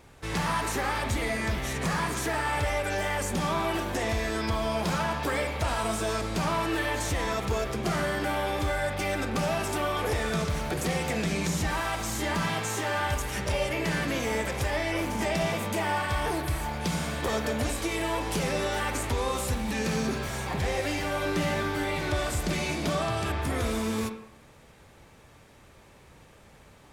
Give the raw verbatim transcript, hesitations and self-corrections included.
I've tried gin, I've tried every last one of them. All heartbreak bottles up on that shelf, but the burn don't work and the buzz don't help. But taking these shots, shots, shots, eighty, ninety, everything they've got. But the whiskey don't kill like it's supposed to do. Baby, your memory must be bulletproof.